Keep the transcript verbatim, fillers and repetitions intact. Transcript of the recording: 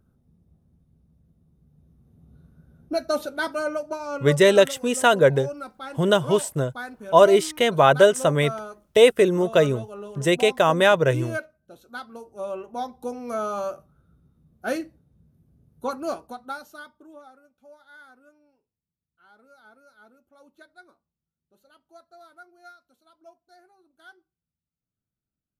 विजयलक्ष्मी सां गॾु हुन हुस्न और इश्क ऐं बादल समेत टे फ़िल्मूं कयूं जेके कामयाब रहियूं।